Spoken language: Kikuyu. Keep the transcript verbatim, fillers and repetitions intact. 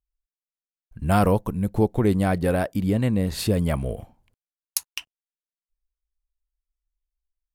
Narok nĩkuo kũrĩ nyanjara iria nene cia nyamũ.